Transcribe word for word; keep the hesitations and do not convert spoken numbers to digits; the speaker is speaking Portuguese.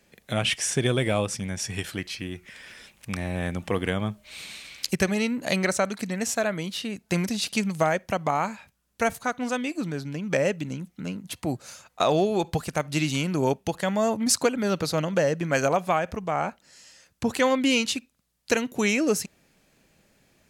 Eu acho que seria legal, assim, né? Se refletir né, no programa. E também é engraçado que nem necessariamente... Tem muita gente que vai pra bar pra ficar com os amigos mesmo. Nem bebe, nem... nem tipo... Ou porque tá dirigindo, ou porque é uma, uma escolha mesmo. A pessoa não bebe, mas ela vai pro bar porque é um ambiente tranquilo, assim.